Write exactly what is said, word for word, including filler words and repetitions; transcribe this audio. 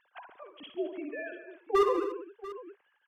I'm just walking there.